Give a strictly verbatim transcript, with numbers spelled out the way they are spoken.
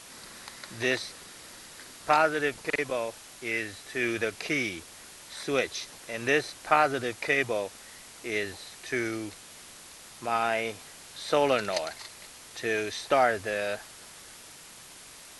This positive cable is to the key switch, and this positive cable is to my solenoid to start the